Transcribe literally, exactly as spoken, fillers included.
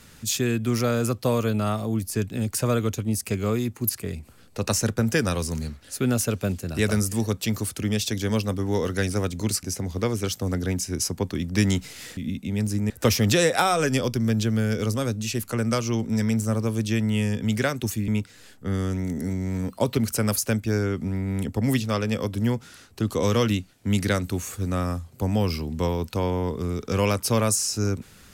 duże zatory na ulicy Ksawerego Czernińskiego i Puckiej. To ta serpentyna, rozumiem. Słynna serpentyna. Jeden tak. z dwóch odcinków w Trójmieście, gdzie można by było organizować górskie samochodowe, zresztą na granicy Sopotu i Gdyni i, i między innymi to się dzieje, ale nie o tym będziemy rozmawiać. Dzisiaj w kalendarzu Międzynarodowy Dzień Migrantów i mi, yy, yy, o tym chcę na wstępie yy, pomówić, no ale nie o dniu, tylko o roli migrantów na Pomorzu, bo to yy, rola coraz... Yy,